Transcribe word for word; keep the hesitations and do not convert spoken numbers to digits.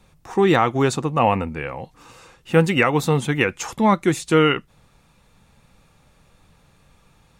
프로야구에서도 나왔는데요. 현직 야구 선수에게 초등학교 시절